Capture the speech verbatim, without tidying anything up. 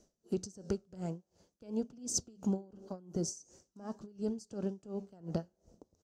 It is a big bang. Can you please speak more on this? Mark Williams, Toronto, Canada.